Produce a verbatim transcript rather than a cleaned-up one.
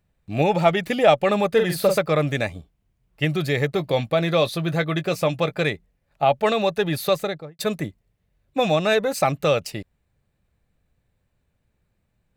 ମୁଁ ଭାବିଥିଲି ଆପଣ ମୋତେ ବିଶ୍ୱାସ କରନ୍ତି ନାହିଁ, କିନ୍ତୁ ଯେହେତୁ କମ୍ପାନୀର ଅସୁବିଧାଗୁଡ଼ିକ ସମ୍ପର୍କରେ ଆପଣ ମୋତେ ବିଶ୍ୱାସରେ କହିଛନ୍ତି, ମୋ ମନ ଏବେ ଶାନ୍ତ ଅଛି।